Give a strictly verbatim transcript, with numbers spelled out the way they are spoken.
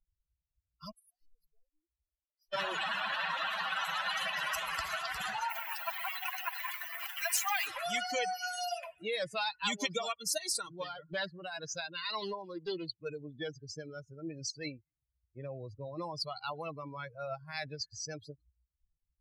I'm famous, baby. That's right. You could... Yeah, so I, I you could go like, up and say something. Well, I, that's what I decided. Now, I don't normally do this, but it was Jessica Simpson. I said, let me just see, you know, what's going on. So I, I went up, I'm like, uh, hi, Jessica Simpson.